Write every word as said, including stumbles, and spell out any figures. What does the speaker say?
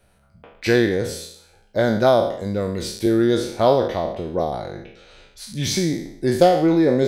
Jadis end up in their mysterious helicopter ride. You see, is that really a